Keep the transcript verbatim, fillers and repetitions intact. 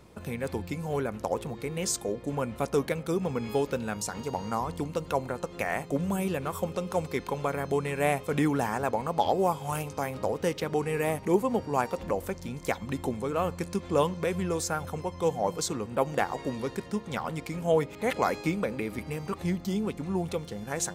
phát hiện ra tụi kiến hôi làm tổ cho một cái nest cũ của mình, và từ căn cứ mà mình vô tình làm sẵn cho bọn nó, chúng tấn công ra tất cả. Cũng may là nó không tấn công kịp con Barabonera, và điều lạ là bọn nó bỏ qua hoàn toàn tổ Tetrabonera. Đối với một loài có tốc độ phát triển chậm đi cùng với đó là kích thước lớn, bé Milosaurus không có cơ hội với số lượng đông đảo cùng với kích thước nhỏ như kiến hôi. Các loại kiến bản địa Việt Nam rất hiếu chiến và chúng luôn trong trạng thái sẵn